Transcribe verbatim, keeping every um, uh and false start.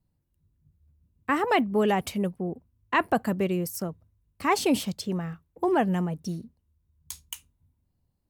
Ahmad Bola Tinubu, Abba Kabir Yusuf, Kashim Shettima, Umar Namadi